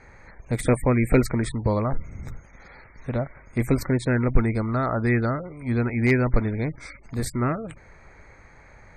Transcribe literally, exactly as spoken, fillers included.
Next of all if else condition போகலாம். சரியா, if else condition என்ன பண்ணிருக்கோம்னா அதே தான், இது இதே தான் பண்ணியிருக்கேன். ஜஸ்ட் நான்